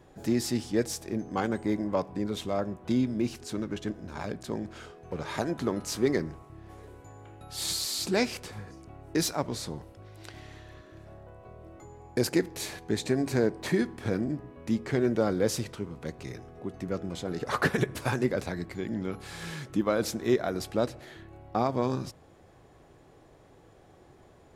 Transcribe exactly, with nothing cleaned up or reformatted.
die sich jetzt in meiner Gegenwart niederschlagen, die mich zu einer bestimmten Haltung oder Handlung zwingen. Schlecht, ist aber so. Es gibt bestimmte Typen, die können da lässig drüber weggehen. Gut, die werden wahrscheinlich auch keine Panikattacke kriegen, ne? Die walzen eh alles platt. Aber